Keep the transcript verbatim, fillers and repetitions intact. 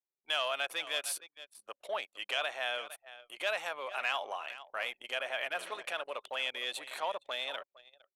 No, and I think that's the point. You gotta have you gotta have a, an outline, right? You gotta have, and that's really kind of what a plan is. You can call it a plan, or